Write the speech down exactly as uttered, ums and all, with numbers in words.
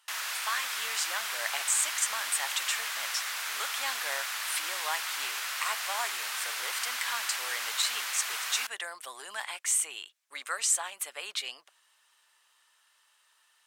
Five years younger at six months after treatment. Look younger, feel like you. Add volume for lift and contour in the cheeks with Juvederm Voluma X C. Reverse signs of aging